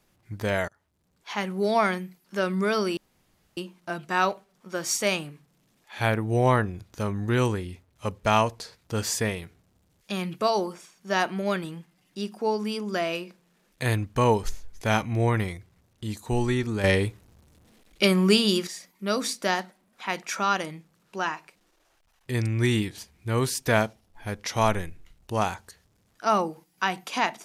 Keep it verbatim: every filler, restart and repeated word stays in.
there, had worn them really about the same, had worn them really about the same, and both that morning equally lay, and both that morning equally lay, in leaves no step had trodden black, in leaves no step had trodden black. Oh, I kept